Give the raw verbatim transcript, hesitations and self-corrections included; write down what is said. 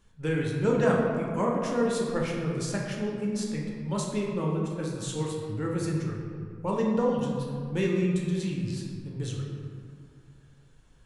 There is no doubt the arbitrary suppression of the sexual instinct must be acknowledged as the source of nervous injury, while indulgence may lead to disease and misery.